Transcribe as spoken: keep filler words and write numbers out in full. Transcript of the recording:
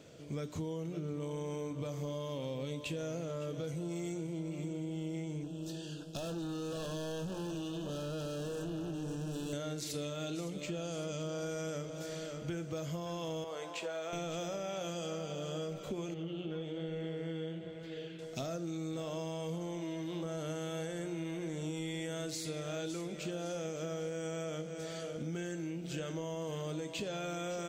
و کل بهائک بهی. اللهم انی اسألک ببهائک کل. اللهم انی اسألک من جمالک